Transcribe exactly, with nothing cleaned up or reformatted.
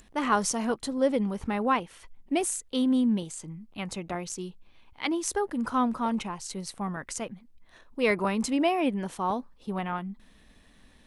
"The house I hope to live in with my wife, Miss Amy Mason," answered Darcy, and he spoke in calm contrast to his former excitement. "We are going to be married in the fall," he went on.